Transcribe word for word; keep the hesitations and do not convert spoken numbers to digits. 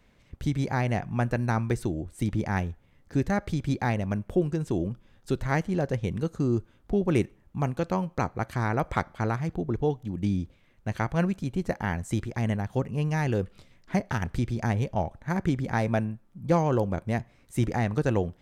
พี พี ไอ เนี่ยมันจะนำไปสู่ ซี พี ไอ คือถ้า พี พี ไอ เนี่ยมันพุ่งขึ้นสูงสุดท้ายที่เราจะเห็นก็คือผู้ผลิตมันก็ต้องปรับราคาแล้วผลักภาระให้ผู้บริโภคอยู่ดีนะครับเพราะฉะนั้นวิธีที่จะอ่าน ซี พี ไอ ในอนาคตง่ายๆเลยให้อ่าน พี พี ไอ ให้ออกถ้า พี พี ไอ มันย่อลงแบบเนี้ย ซี พี ไอ มันก็จะลง